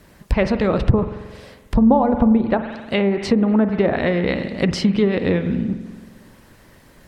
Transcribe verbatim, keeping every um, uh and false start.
passer det også på, på mål og på meter øh, til nogle af de der øh, antikke øh,